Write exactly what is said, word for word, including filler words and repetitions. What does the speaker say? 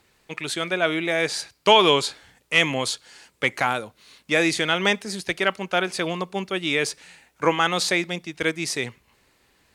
La conclusión de la Biblia es: todos hemos pecado. Y adicionalmente, si usted quiere apuntar el segundo punto allí, es Romanos seis veintitrés, dice: